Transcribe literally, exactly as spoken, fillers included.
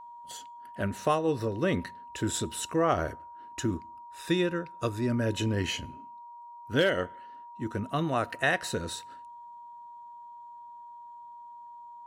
and follow the link to subscribe to Theater of the Imagination. There, you can unlock access